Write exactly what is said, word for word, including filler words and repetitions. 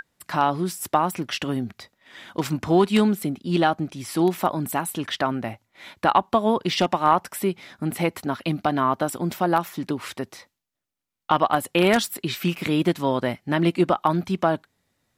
K-Haus zu Basel geströmt. Auf dem Podium sind einladende Sofa und Sessel gestanden. Der Apero war schon bereit und es hat nach Empanadas und Falafel duftet. Aber als erstes ist viel geredet worden, nämlich über Antibal-